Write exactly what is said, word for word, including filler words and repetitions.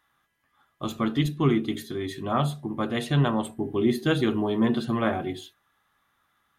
Els partits polítics tradicionals competeixen amb els populistes i els moviments assemblearis.